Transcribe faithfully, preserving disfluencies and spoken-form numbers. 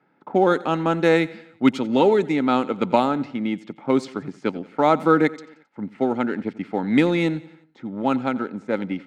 court on Monday, which lowered the amount of the bond he needs to post for his civil fraud verdict from four hundred fifty-four million dollars to one hundred seventy